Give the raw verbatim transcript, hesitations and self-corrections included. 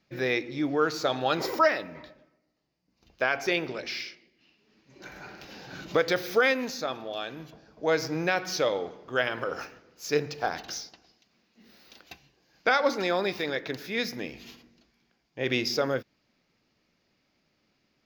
that you were someone's friend. That's English. But to friend someone was nutso grammar, syntax. That wasn't the only thing that confused me. Maybe some of